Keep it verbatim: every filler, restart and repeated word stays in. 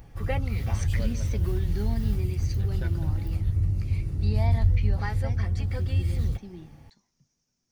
구간입니다. 그리스 Goldoni nelle sue memorie vi era più affetto che divertimento.